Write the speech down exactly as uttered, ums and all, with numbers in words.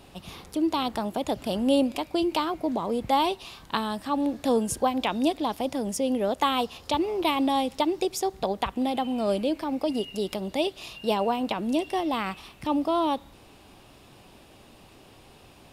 Chúng ta cần phải thực hiện nghiêm các khuyến cáo của Bộ Y tế, à, không thường quan trọng nhất là phải thường xuyên rửa tay, tránh ra nơi, tránh tiếp xúc tụ tập nơi đông người nếu không có việc gì cần thiết, và quan trọng nhất là không có